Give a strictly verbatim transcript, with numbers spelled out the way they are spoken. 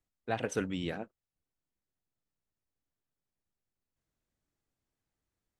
La resolvía.